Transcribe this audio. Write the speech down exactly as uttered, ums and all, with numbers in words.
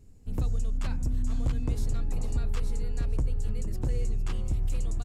Ain't fuck with no thoughts. I'm on a mission, I'm painting my vision, and I be thinking it is clear to me. Can't nobody